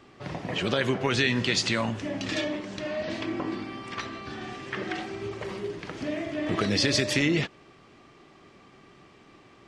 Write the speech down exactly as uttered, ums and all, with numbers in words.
Je voudrais vous poser une question. Vous connaissez cette fille ?